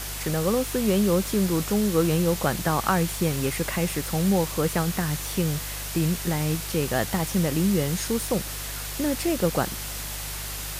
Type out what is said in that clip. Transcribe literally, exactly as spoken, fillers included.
使得俄罗斯原油进入中俄原油管道二线，也是开始从漠河向大庆临来这个大庆的林园输送。那这个管